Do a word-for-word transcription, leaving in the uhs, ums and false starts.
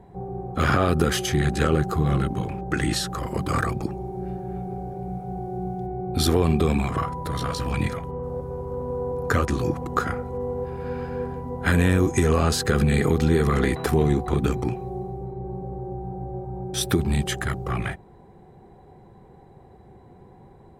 A hádaš, či je ďaleko alebo blízko od hrobu. Zvon domova to zazvonil. Kadlúbka. Hnev i láska v nej odlievali tvoju podobu. Studnička pamäť.